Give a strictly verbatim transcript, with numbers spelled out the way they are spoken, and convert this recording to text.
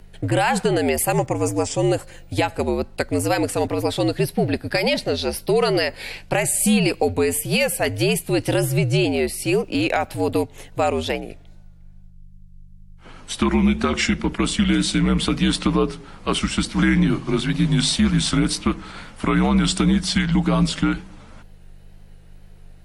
гражданами самопровозглашенных, якобы вот так называемых самопровозглашенных республик. И, конечно же, стороны просили ОБСЕ содействовать разведению сил и отводу вооружений. Стороны также попросили СММ содействовать осуществлению разведения сил и средств в районе станицы Люганская